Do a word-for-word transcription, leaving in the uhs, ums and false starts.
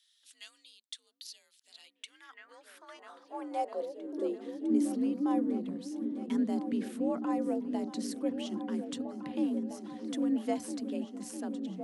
No need to observe that I do not willfully or negatively mislead my readers, and that before I wrote that description, I took pains to investigate the subject.